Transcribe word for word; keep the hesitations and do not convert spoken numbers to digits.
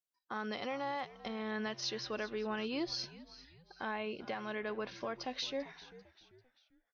on the internet, and that's just whatever you want to use. I downloaded a wood floor texture.